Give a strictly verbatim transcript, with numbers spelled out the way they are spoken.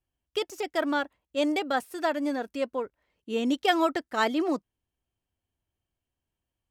Ticket ചെക്കർമാർ എൻറെ bus തടഞ്ഞു നിർത്തിയപ്പോൾ എനിക്കങ്ങോട്ട് കലിമൂത്തു.